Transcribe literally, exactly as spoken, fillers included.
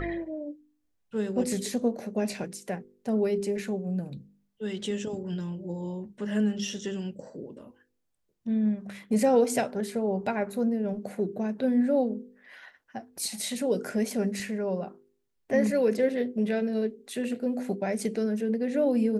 对，我只吃过苦瓜炒鸡蛋，但我也接受无能。对，接受无能，我不太能吃这种苦的。嗯，你知道我小的时候，我爸做那种苦瓜炖肉，还其其实我可喜欢吃肉了，但嗯，是我就是你知道那个就是跟苦瓜一起炖了之后，那个肉也有